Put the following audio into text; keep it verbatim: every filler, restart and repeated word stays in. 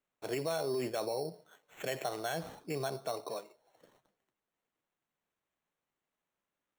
Arriba l'ull de bou, fred al nas i manta al coll.